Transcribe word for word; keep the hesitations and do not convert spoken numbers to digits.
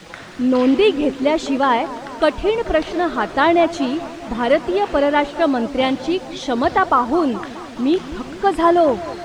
नोंदी घेतल्याशिवाय कठीण प्रश्न हाताळण्याची भारतीय परराष्ट्र मंत्र्यांची क्षमता पाहून मी थक्क झालो.